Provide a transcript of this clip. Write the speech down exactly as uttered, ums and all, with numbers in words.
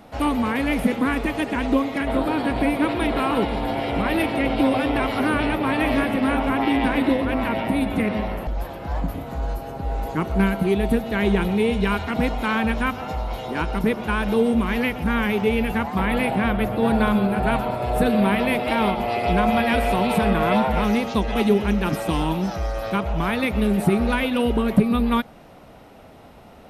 ต้องหมายเลขสิบห้าจักรจันทร์ดวงจันทร์สุภาพสตรีครับไม่เบาหมายเลขเจ็ดอยู่อันดับห้าและหมายเลขห้าสิบห้าการบินไทยอยู่อันดับที่เจ็ดกับนาทีระทึกใจอย่างนี้อย่ากระพริบตานะครับอย่ากระพริบตาดูหมายเลขห้าให้ดีนะครับหมายเลขห้าเป็นตัวนำนะครับซึ่งหมายเลขเก้านำมาแล้วสองสนามคราวนี้ตกไปอยู่อันดับสองกับหมายเลขหนึ่งสิงห์ไลโลเบอร์ทิ้งน้องน้อย